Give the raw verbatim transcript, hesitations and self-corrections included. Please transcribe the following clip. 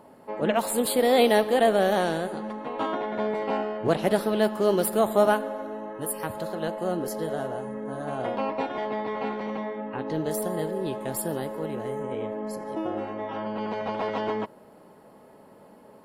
والعخز مشرينا بقربا ورحد خبلكم مسكو خبا مسحف تخبلكم مسدغبا عدم بستهنبني كاسم يكوني بايه